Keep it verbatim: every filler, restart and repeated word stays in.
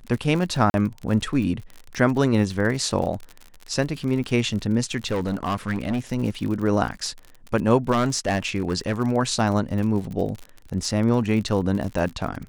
There came a time when Tweed, trembling in his very soul, sent a communication to Mister Tilden offering anything if he would relax, but no bronze statue was ever more silent and immovable than Samuel J. Tilden at that time.